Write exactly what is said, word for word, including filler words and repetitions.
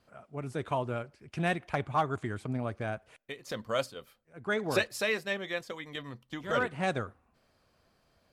what is they called a kinetic typography or something like that. It's impressive. A great work. Say, say his name again so we can give him two credit. Garrett Heather.